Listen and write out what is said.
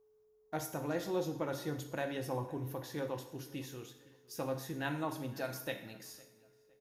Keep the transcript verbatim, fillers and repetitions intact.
Estableix les operacions prèvies a la confecció dels postissos, seleccionant-ne els mitjans tècnics.